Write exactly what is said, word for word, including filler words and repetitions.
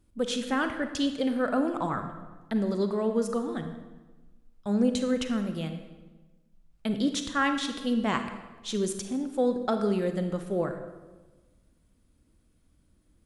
But she found her teeth in her own arm, and the little girl was gone, only to return again. And each time she came back, she was tenfold uglier than before.